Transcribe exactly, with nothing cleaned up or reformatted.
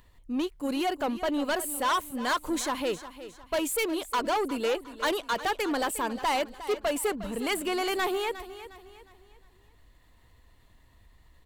मी courier कंपनीवर साफ नाखुश आहे. पैसे मी आगाऊ दिले आणि आता ते मला सांगतायत की पैसे भरलेच गेलेले नाहीयेत.